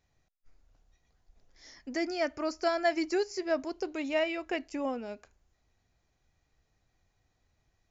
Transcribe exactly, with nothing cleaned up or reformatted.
да нет просто она ведет себя будто бы я ее котенок